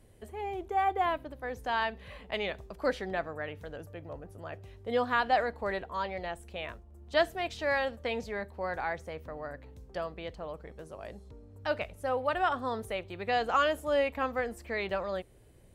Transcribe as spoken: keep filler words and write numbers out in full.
Hey, Dada, for the first time. And you know, of course you're never ready for those big moments in life. Then you'll have that recorded on your Nest Cam. Just make sure the things you record are safe for work. Don't be a total creepazoid. Okay, so what about home safety? Because honestly, comfort and security don't really